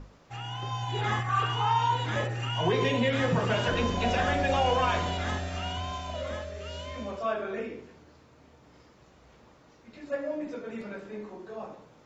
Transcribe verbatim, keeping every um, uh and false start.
We can hear you, Professor. Is, is everything all right? Assume what I believe. Because they want me to believe in a thing called God.